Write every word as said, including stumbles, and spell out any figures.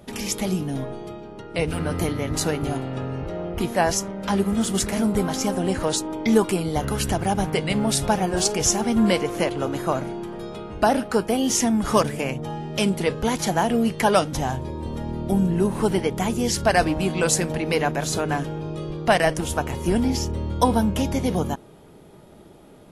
Cristalino. En un hotel de ensueño. Quizás, algunos buscaron demasiado lejos lo que en la Costa Brava tenemos para los que saben merecer lo mejor. Park Hotel San Jorge, entre Platja d'Aro y Calonja. Un lujo de detalles para vivirlos en primera persona. Para tus vacaciones o banquete de boda.